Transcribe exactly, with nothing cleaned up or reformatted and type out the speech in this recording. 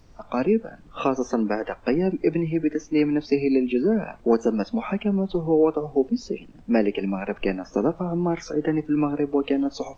قريبا، خاصة بعد قيام ابنه بتسليم نفسه للجزاء وتمت محاكمته ووضعه في السجن. ملك المغرب كان استضاف عمار سعيداني في المغرب، وكانت صحف